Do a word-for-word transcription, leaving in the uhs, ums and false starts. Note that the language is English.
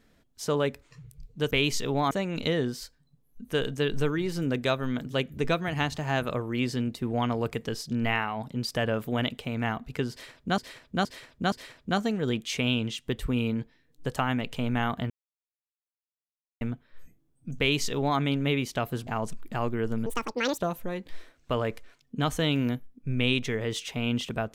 So like the basic one thing is the, the the reason the government like the government has to have a reason to want to look at this now instead of when it came out, because not, not, not, nothing really changed between the time it came out and base well I mean maybe stuff is al algorithm and stuff like stuff right, but like nothing major has changed about